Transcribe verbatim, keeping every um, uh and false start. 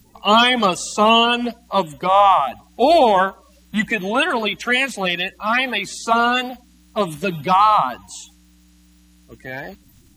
I'm a son of God. Or you could literally translate it, I'm a son of the gods. Okay?